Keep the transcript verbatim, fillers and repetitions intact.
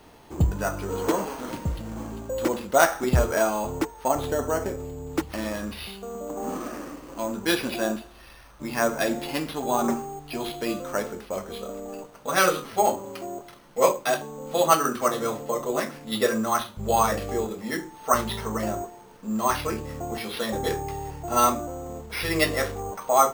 adapter as well. Towards the back we have our fine square bracket, and on the business end we have a ten to one dual speed Crayford focuser. Well, how does it perform? Well, at four hundred twenty millimeter focal length you get a nice wide field of view, frames Carina nicely, which you'll see in a bit. Um, sitting at f five